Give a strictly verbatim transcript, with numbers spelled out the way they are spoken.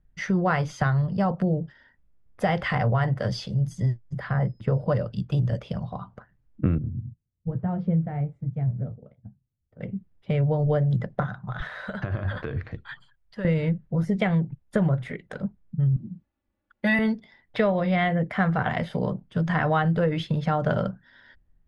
去外商，要不在台湾的薪资它就会有一定的天花板。嗯，我到现在是这样认为的。对，可以问问你的爸妈。对，可以。对，我是这样这么觉得。嗯，因为就我现在的看法来说，就台湾对于行销的